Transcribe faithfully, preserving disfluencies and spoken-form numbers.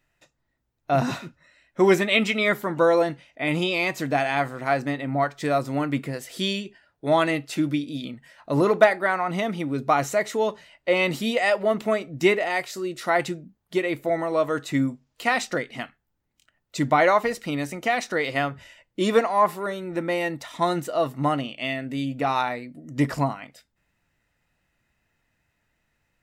uh, who was an engineer from Berlin, and he answered that advertisement in March two thousand one because he wanted to be eaten. A little background on him: he was bisexual, and he at one point did actually try to get a former lover to castrate him, to bite off his penis and castrate him, even offering the man tons of money, and the guy declined.